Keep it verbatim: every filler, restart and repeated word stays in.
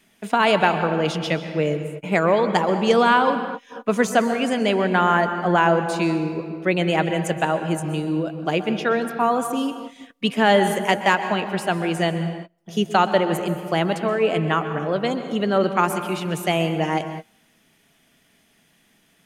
about her relationship with Harold, that would be allowed. But for some reason, they were not allowed to bring in the evidence about his new life insurance policy, because at that point, for some reason, he thought that it was inflammatory and not relevant, even though the prosecution was saying that